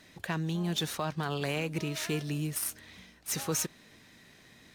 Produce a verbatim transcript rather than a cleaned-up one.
o caminho de forma alegre e feliz, se fosse